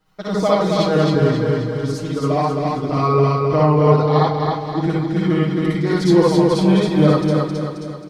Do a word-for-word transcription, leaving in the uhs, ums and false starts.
Check us out each and every day. Just keep the love, the download the app. You can, you can, you can get to us on social media.